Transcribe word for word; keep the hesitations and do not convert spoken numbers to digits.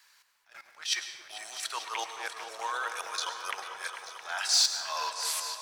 I wish it moved a little bit more and was a little bit less of